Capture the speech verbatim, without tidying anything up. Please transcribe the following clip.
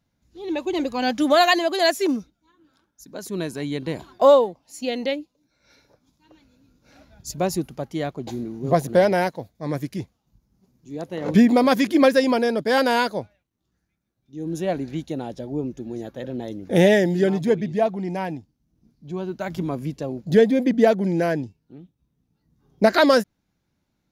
Mimi nimekuja mikono tu. Mbona kama nimekuja na simu? Si basi unaweza iendea. Oh, siendei. Si basi utupatie yako juu. Basi peana yako Mama Viki. Juu hata ya Bi Mama Viki maliza hii maneno, peana yako. Ndio mzee alivike na achague mtu mwenye ataenda naye nyumba. Eh, ndio nijue bibi yangu ni nani. Juu hatutaki mavita huko. Ndio nijue bibi yangu ni nani. Hmm? Na kama